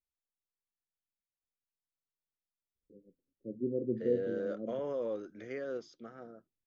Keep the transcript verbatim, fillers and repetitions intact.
دي برضو بداية اه العرض. آه، اللي هي اسمها